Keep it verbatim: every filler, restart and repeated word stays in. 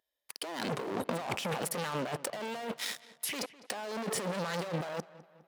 en bo vart som helst i landet eller flytta under tiden man jobbar